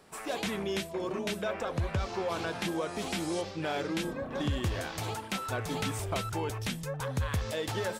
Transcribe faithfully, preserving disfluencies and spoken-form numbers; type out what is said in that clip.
Siati niko ruda, hata budako anajua tichi wop na rudi na tujisapoti. I guess